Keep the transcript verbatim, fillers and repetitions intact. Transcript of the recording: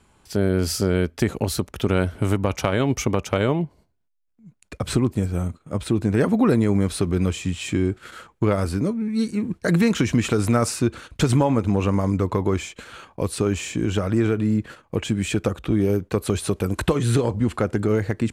z tych osób, które wybaczają, przebaczają? Absolutnie tak, absolutnie tak. Ja w ogóle nie umiem w sobie nosić urazy. No, i, jak większość, myślę, z nas przez moment może mam do kogoś o coś żal, jeżeli oczywiście traktuję to coś, co ten ktoś zrobił w kategoriach jakiejś